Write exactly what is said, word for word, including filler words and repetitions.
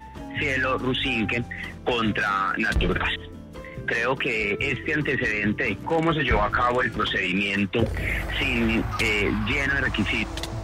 Cielo Rusinque contra Naturgas. Creo que este antecedente de cómo se llevó a cabo el procedimiento sin eh, lleno de requisitos